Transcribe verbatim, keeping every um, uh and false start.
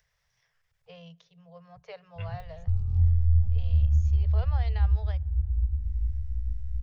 et qui me remontait le moral. Et c'est vraiment un amour